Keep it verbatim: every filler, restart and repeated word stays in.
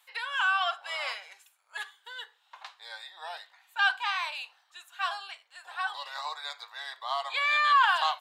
Do all of this. Yeah, you're right. It's okay. Just hold it. Just hold it. Oh, they hold it at the very bottom. Yeah. And then the top